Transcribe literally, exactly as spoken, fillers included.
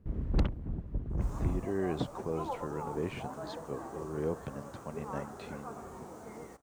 The theater is closed for renovations but will reopen in twenty nineteen.